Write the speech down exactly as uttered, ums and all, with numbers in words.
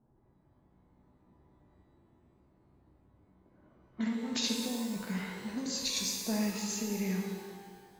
роман шиповника двадцать шестая серия